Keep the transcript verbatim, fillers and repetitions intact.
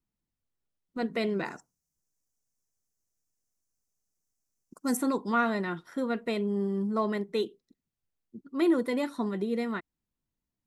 มันเป็นแบบมันสนุกมากเลยนะคือมันเป็นโรแมนติกไม่รู้จะเรียกคอมเมดี้ได้ไหม